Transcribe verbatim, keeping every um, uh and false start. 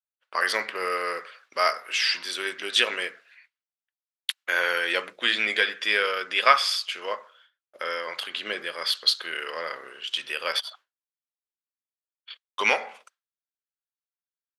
Par exemple, heu, bah, je suis désolé de le dire, mais heu, il y a beaucoup d'inégalités, heu, des races, tu vois? Heu, entre guillemets «des races» parce que voilà, heu, je dis des races. Comment?